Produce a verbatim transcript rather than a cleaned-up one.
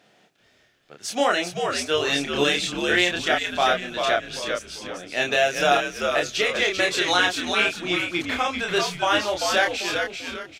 But this morning, this morning still in Galatians three into chapter five into chapter six this morning. And as uh, as J J mentioned last week, we've, we've come to this final section